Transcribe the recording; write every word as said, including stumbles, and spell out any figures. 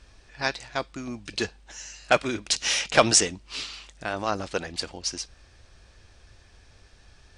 Had Haboobed, Haboobed comes in. Um, I love the names of horses.